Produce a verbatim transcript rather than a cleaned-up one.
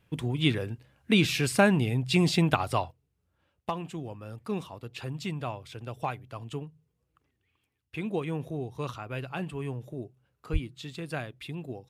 图图一人历时三年精心打造，帮助我们更好地沉浸到神的话语当中。苹果用户和海外的安卓用户可以直接在苹果